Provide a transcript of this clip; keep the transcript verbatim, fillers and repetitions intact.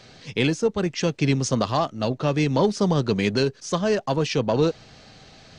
එලෙස පරීක්ෂා කිරීම සඳහා නෞකාවේ මව් සමාගමේද සහාය අවශ්‍ය බව